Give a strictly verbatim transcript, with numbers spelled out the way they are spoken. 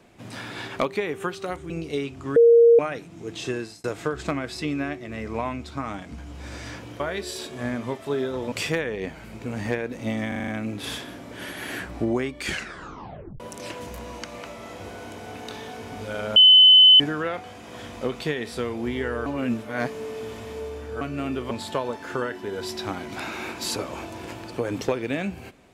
Okay, first off we need a green light, which is the first time I've seen that in a long time. Device, and hopefully it'll... Okay, go ahead and wake the computer up. Okay, so we are going back unknown to install it correctly this time. So let's go ahead and plug it in.